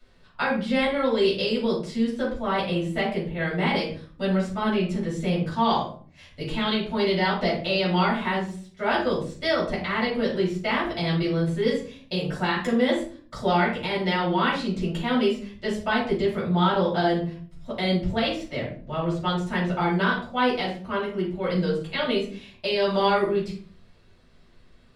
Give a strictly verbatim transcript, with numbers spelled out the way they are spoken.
are generally able to supply a second paramedic when responding to the same call. The county pointed out that A M R has struggled still to adequately staff ambulances in Clackamas, Clark, and now Washington counties, despite the different model in, in place there. While response times are not quite as chronically poor in those counties, A M R routine